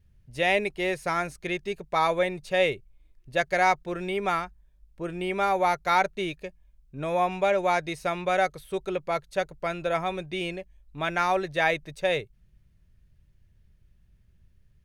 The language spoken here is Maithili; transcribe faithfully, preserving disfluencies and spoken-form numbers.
जैनके सांस्कृतिक पावनि छै जकरा पूर्णिमा, पूर्णिमा वा कार्तिक, नवम्बर वा दिसम्बरक शुक्ल पक्षक पन्द्रहम दिन मनाओल जाइत छै।